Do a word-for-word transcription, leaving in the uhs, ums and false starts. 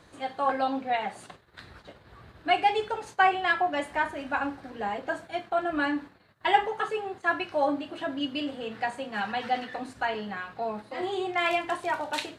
Ito, long dress. May ganitong style na ako guys, kaso iba ang kulay. Tapos ito naman, alam ko kasing sabi ko, hindi ko siya bibilhin kasi nga may ganitong style na ako. So, nangihinayang kasi ako kasi